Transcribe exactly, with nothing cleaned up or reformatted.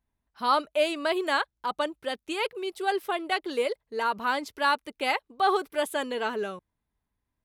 हम एहि महिना अपन प्रत्येक म्यूचुअल फंडक लेल लाभांश प्राप्त कय बहुत प्रसन्न रहलहुँ।